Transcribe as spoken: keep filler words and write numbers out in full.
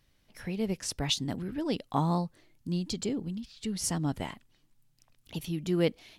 creative expression that we really all need to do. We need to do some of that. If you do it